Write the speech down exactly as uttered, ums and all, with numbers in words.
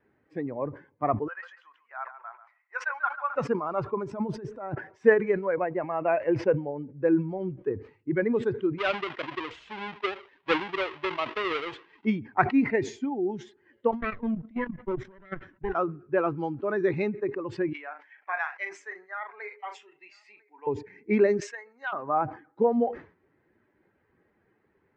Señor, para poder estudiarla. Y hace unas cuantas semanas comenzamos esta serie nueva llamada El Sermón del Monte. Y venimos estudiando el capítulo cinco del libro de Mateos. Y aquí Jesús toma un tiempo fuera de, la, de las montones de gente que lo seguía para enseñarle a sus discípulos. Y le enseñaba cómo